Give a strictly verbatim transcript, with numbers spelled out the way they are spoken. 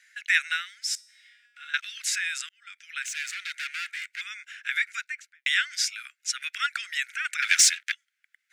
alternance dans la haute saison là, pour la saison notamment des pommes. Avec votre expérience, là, ça va prendre combien de temps à traverser le pont?